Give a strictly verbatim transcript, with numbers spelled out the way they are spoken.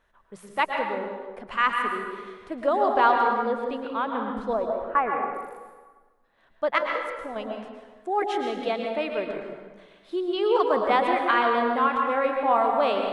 respectable capacity to go about enlisting unemployed pirates. But at this point, fortune again favored him. He knew of a desert island not very far away